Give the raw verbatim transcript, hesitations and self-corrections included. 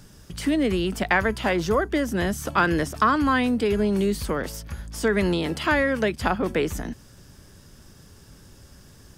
Opportunity to advertise your business on this online daily news source, serving the entire Lake Tahoe Basin.